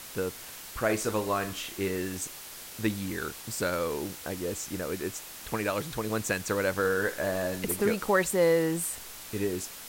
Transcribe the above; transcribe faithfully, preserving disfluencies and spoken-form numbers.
the price of a lunch is the year. So I guess, you know, it, it's twenty dollars and twenty-one cents or whatever. And it's it three go- courses. It is.